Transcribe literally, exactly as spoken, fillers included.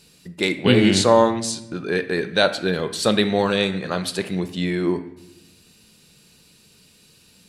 gateway mm-hmm. songs. It, it, that's, you know, Sunday Morning and I'm Sticking With You.